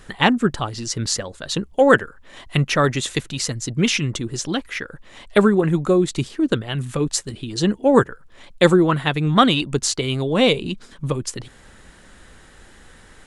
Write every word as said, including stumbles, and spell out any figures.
advertises himself as an orator and charges fifty cents admission to his lecture. Everyone who goes to hear the man votes that he is an orator. Everyone having money but staying away votes that he